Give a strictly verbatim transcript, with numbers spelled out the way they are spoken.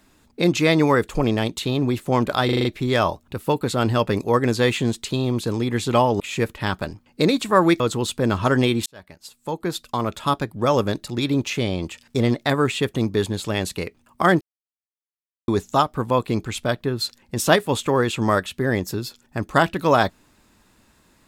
In January of twenty nineteen, we formed I A P L to focus on helping organizations, teams, and leaders at all shift happen. In each of our weekends, we'll spend one hundred eighty seconds focused on a topic relevant to leading change in an ever-shifting business landscape. Our with thought-provoking perspectives, insightful stories from our experiences, and practical actions